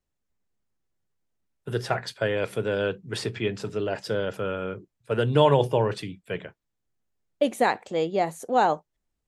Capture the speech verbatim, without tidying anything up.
for the taxpayer, for the recipient of the letter, for for the non-authority figure. Exactly, yes. Well,